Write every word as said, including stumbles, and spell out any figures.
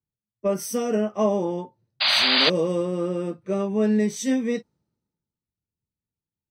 پسر او زړه کول شوي